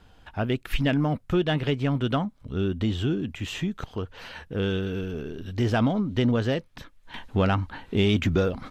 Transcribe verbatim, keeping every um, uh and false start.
avec finalement peu d'ingrédients dedans, euh, des œufs, du sucre, euh, des amandes, des noisettes, voilà, et du beurre.